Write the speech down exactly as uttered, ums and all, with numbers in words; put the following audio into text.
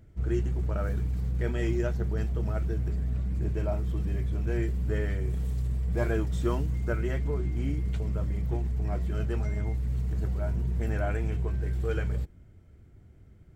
crítico para ver qué medidas se pueden tomar desde, desde la subdirección de, de, de reducción de riesgo y con, también con, con acciones de manejo que se puedan generar en el contexto de la emergencia.